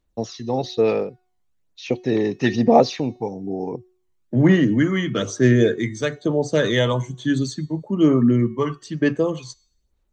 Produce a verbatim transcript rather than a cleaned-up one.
incidence euh, sur tes, tes vibrations, quoi, en gros. Oui, oui, oui, bah c'est exactement ça. Et alors, j'utilise aussi beaucoup le, le bol tibétain. Je sais